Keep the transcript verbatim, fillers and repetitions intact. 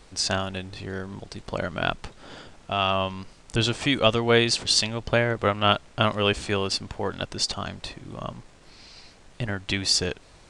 sound into your multiplayer map. Um, there's a few other ways for single player, but I'm not. I don't really feel it's important at this time to um, introduce it.